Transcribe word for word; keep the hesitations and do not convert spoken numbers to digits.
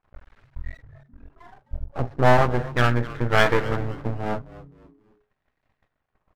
A small discount is provided when you can have